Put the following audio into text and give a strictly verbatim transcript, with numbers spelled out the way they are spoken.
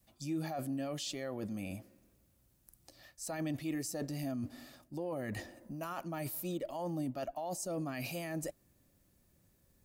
You have no share with me." Simon Peter said to him, "Lord, not my feet only, but also my hands